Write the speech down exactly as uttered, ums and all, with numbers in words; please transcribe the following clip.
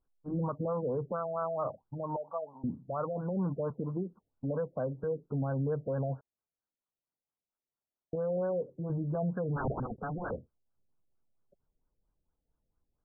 कि मतलब ऐसा मैं मौका बार बार नहीं मिलता है, फिर भी मेरे साइड से तुम्हारे लिए पहला से ये विज्ञान से रिलेटेड है, ठीक है।